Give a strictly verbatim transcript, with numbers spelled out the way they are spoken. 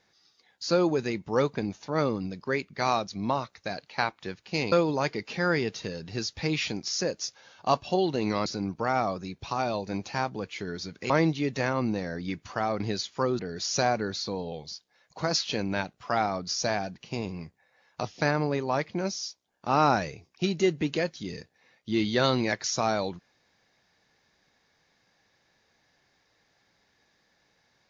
So with a broken throne the great gods mock that captive king. So like a caryatid his patience sits, upholding on his brow the piled entablatures of age. Find ye down there, ye proud his frozer, sadder souls. Question that proud, sad king. A family likeness? Aye, he did beget ye, ye young exiled